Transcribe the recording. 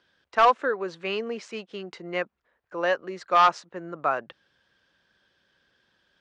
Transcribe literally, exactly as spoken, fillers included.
Telford was vainly seeking to nip Gellatley's gossip in the bud.